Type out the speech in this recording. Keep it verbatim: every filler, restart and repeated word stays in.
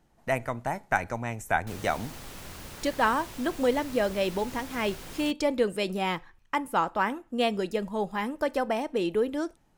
đang công tác tại Công an xã Ngự Dõng. Trước đó, lúc mười lăm giờ ngày bốn tháng hai, khi trên đường về nhà, anh Võ Toán nghe người dân hô hoán có cháu bé bị đuối nước